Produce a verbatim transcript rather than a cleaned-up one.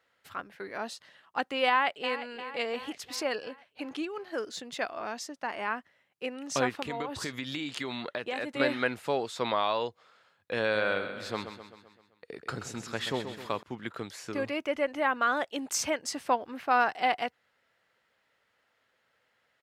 fremføres. Og det er en ja, ja, ja, øh, helt speciel ja, ja. hengivenhed, synes jeg også, der er inden så og et for kæmpe vores... privilegium, at, ja, at man, man får så meget øh, ligesom, som, som, koncentration fra publikums side. Det er jo det, det er den der meget intense form for, at, at